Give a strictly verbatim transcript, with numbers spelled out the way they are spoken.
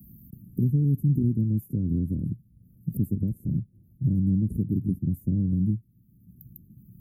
Beth oedd ti'n dweud am Australia ddoe? Achos efallai, a o'n i am ychydig wythnosau eleni.